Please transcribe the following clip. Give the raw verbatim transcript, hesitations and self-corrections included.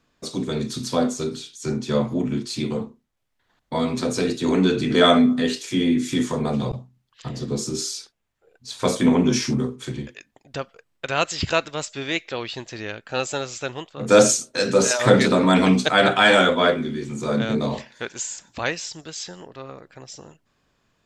ist gut, wenn die zu zweit sind, sind ja Rudeltiere. Und tatsächlich, die Hunde, die lernen echt viel, viel voneinander. Also das ist, ist fast wie eine Hundeschule für die. Da, da hat sich gerade was bewegt, glaube ich, hinter dir. Kann das sein, dass es dein Hund war? Das, äh, das Ja, könnte okay. dann mein Hund, einer, einer der beiden gewesen sein, Ja. genau. Es weiß ein bisschen, oder kann das sein?